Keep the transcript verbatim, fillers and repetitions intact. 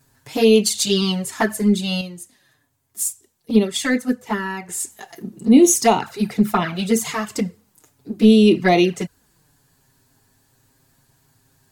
Paige jeans, Hudson jeans, you know, shirts with tags, new stuff you can find. You just have to be ready to